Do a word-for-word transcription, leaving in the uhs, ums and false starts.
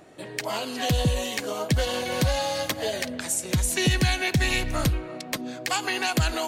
One day you go pay. I see, I see many people, but me never know